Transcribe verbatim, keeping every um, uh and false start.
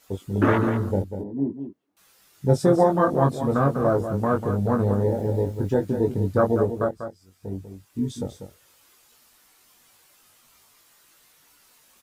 Let's say Walmart wants to monopolize the market in one area and they've projected they can double the prices if they do so.